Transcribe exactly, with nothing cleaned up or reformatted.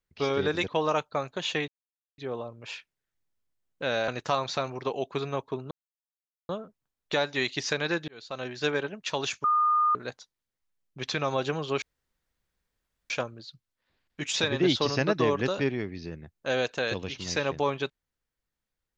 Böylelik olarak kanka şey diyorlarmış. Ee, hani tamam sen burada okudun okulunu. Gel diyor iki senede diyor sana vize verelim çalış bu devlet. Bütün amacımız o şu an bizim. Üç Ha bir senenin de iki sonunda sene da devlet orada veriyor vizeni evet evet iki çalışma sene için. boyunca